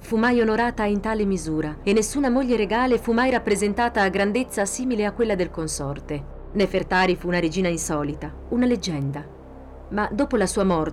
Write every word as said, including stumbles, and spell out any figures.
fu mai onorata in tale misura, e nessuna moglie regale fu mai rappresentata a grandezza simile a quella del consorte. Nefertari fu una regina insolita, una leggenda. Ma dopo la sua morte,